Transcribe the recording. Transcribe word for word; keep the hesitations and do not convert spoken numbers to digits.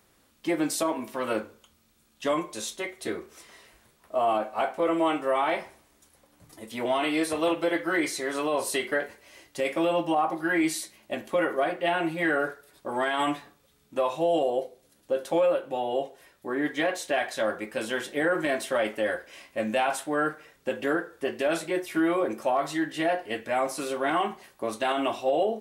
giving something for the junk to stick to. Uh, I put them on dry. If you want to use a little bit of grease, here's a little secret. Take a little blob of grease and put it right down here around the hole, the toilet bowl, where your jet stacks are, because there's air vents right there. And that's where the dirt that does get through and clogs your jet, it bounces around, goes down the hole,